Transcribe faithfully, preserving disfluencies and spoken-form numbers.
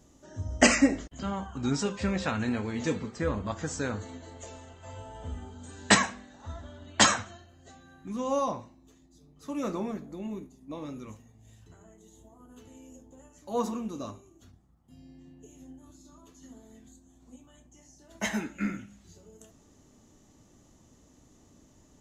아, 눈썹 피용시 안 했냐고? 이제 못해요. 막 했어요. 무서워. 소리가 너무 너무 마음에 안 들어. 어, 소름 돋아.